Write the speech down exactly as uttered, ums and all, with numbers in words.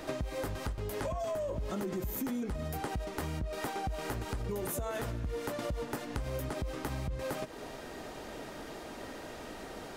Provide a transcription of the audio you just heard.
Oh, I know you feel. No time.